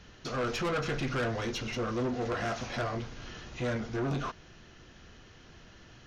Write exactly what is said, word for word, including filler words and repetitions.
are two hundred fifty gram weights, which are a little over half a pound, and they're really cool.